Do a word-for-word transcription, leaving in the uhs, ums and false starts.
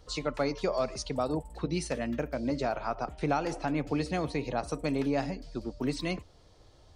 अच्छी कटवाई थी और इसके बाद वो खुद ही सरेंडर करने जा रहा था। फिलहाल स्थानीय पुलिस ने उसे हिरासत में ले लिया है। यूपी पुलिस ने